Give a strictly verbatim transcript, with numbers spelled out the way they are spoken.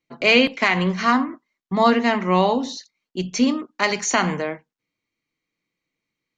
Air Cunningham, Morgan Rose y Tim Alexander.